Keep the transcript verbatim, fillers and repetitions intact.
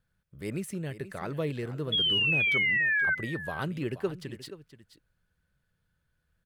வெனிஸி நாட்டு கால்வாயிலேர்ந்து வந்த துர்நாற்றம் அப்படியே வாந்தி எடுக்க வச்சிடுச்சு.